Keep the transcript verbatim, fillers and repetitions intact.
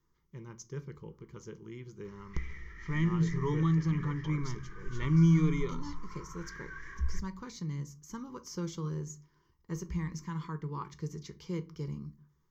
And that's difficult because it leaves them... Friends, Romans and countrymen, lend me your ears. That, okay, so that's great. Because my question is, some of what social is, as a parent, is kind of hard to watch because it's your kid getting